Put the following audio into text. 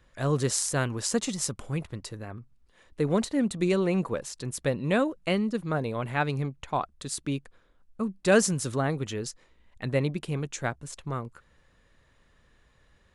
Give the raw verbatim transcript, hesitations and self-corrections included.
eldest son was such a disappointment to them. They wanted him to be a linguist and spent no end of money on having him taught to speak, oh, dozens of languages, and then he became a Trappist monk.